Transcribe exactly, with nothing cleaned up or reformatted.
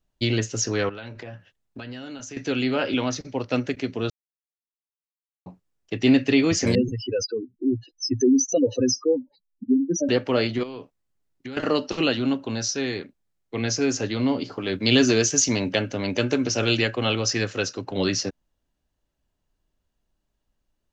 esta cebolla blanca, bañado en aceite de oliva y lo más importante que por eso que tiene trigo y Ok. semillas de girasol. Uf, si te gusta lo fresco, yo empezaría por ahí. Yo, yo he roto el ayuno con ese, con ese desayuno, híjole, miles de veces y me encanta. Me encanta empezar el día con algo así de fresco, como dicen.